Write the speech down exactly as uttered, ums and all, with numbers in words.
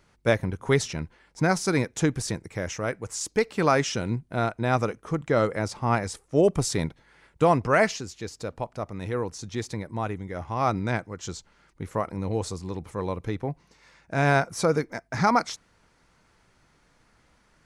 back into question. It's now sitting at two percent, the cash rate, with speculation uh, now that it could go as high as four percent. Don Brash has just uh, popped up in the Herald suggesting it might even go higher than that, which is be frightening the horses a little bit for a lot of people. Uh, so the, how much